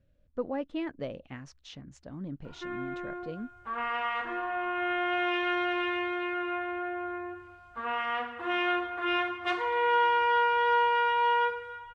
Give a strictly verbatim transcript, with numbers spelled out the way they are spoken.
"But why can't they?" asked Shenstone, impatiently interrupting.